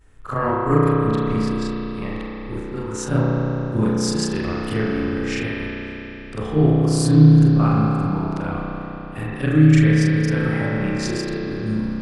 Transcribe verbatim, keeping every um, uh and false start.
Carl broke it into pieces, and, with Lilith's help, who insisted on carrying their share, the whole was soon at the bottom of the mold out, and every trace of its ever having existed